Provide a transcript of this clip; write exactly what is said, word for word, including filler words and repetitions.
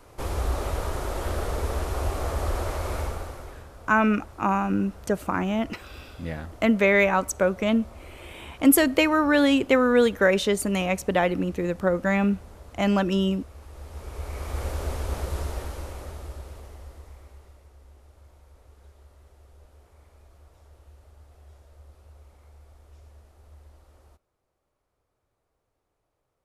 I'm um, defiant. Yeah. And very outspoken. And so they were really they were really gracious, and they expedited me through the program and let me